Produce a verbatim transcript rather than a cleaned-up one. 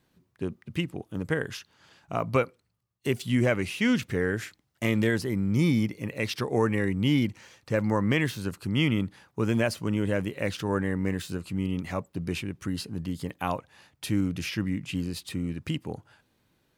the, the people in the parish. Uh, but if you have a huge parish and there's a need, an extraordinary need to have more ministers of communion, well, then that's when you would have the extraordinary ministers of communion help the bishop, the priest, and the deacon out to distribute Jesus to the people.